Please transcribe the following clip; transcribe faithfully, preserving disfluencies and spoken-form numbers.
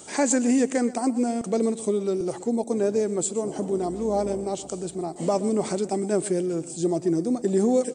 حاجه اللي هي كانت عندنا قبل ما ندخل الحكومه، قلنا هذا مشروع نحبوا نعملوه على ما نعرفش قداش من عام، بعض منه حاجات عملناها في الجمعتين هذوما، اللي هو